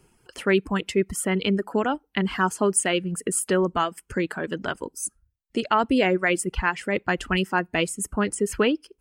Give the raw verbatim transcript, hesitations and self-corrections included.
three point two percent in the quarter, and household savings is still above pre-COVID levels. The R B A raised the cash rate by twenty-five basis points this week,